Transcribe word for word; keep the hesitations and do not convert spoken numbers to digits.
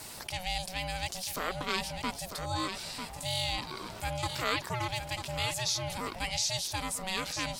gewählt, wenn wir wirklich verabreichen Partitur, die dann die Kalkulin in den chinesischen der Geschichte, das Märchen,